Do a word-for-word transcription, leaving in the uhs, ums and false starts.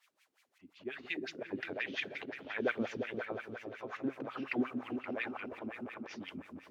Die Kirche ist ein Fleisch, meiner Meinung nach auf Fünf Stunden und ein